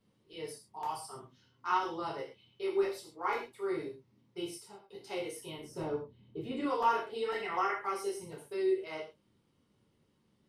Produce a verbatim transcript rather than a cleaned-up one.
is awesome. I love it. It whips right through these tough potato skins. So if you do a lot of peeling and a lot of processing of food at